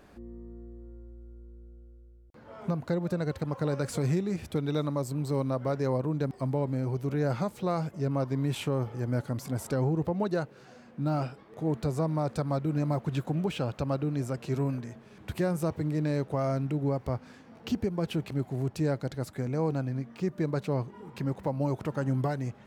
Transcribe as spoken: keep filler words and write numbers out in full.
Na karibu tena katika makala ya Kiswahili. Tuendelea na mazungumzo na baadhi ya Warundi ambao wamehudhuria hafla ya maadhimisho ya miaka hamsini na sita ya uhuru pamoja na kutazama tamaduni ama kujikumbusha tamaduni za Kirundi. Tukianza pengine kwa ndugu hapa, kipi ambacho kimekuvutia katika siku ya leo na ni kipi ambacho kimekupa moyo kutoka nyumbani